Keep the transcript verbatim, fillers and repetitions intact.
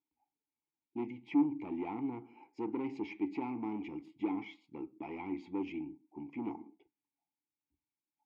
L'ediziun taliana s'adressa specialmaing als giasts dal pajais vaschin cunfinont.